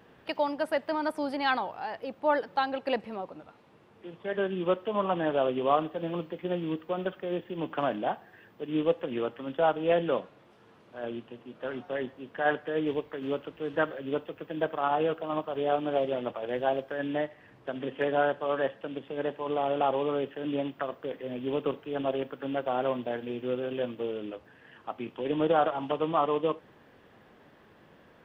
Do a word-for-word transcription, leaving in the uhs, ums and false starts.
കോൺഗ്രസ് എത്തുമെന്ന സൂചനയാണോ ഇപ്പോൾ താങ്കൾക്ക് ലഭ്യമാകുന്നത്? തീർച്ചയായിട്ടും ഒരു യുവത്വമുള്ള നേതാവ്. യുവാന്ന് വെച്ചാൽ നിങ്ങൾ ഉദ്ദേശിക്കുന്ന youth Congress K S C മുഖമല്ല, ഒരു യുവത്വം. യുവത്വം വെച്ചാൽ അറിയാമല്ലോ, ഇപ്പൊ ഇക്കാലത്ത് യുവത്വ യുവത്വത്തിന്റെ യുവത്വത്തിന്റെ പ്രായമൊക്കെ നമുക്കറിയാവുന്ന കാര്യമാണ്. പഴയ കാലത്ത് തന്നെ ചന്ദ്രശേഖരെ പോലെ എസ് ചന്ദ്രശേഖരെ പോലുള്ള ആളുകൾ അറുപത് വയസ്സിലും യങ് ടർപ്പ് യുവ തുർക്കി എന്നറിയപ്പെട്ടുന്ന കാലം ഉണ്ടായിരുന്നു, എഴുപതുകളിലും എൺപതുകളിലും. അപ്പൊ ഇപ്പോഴും ഒരു അമ്പതും അറുപതും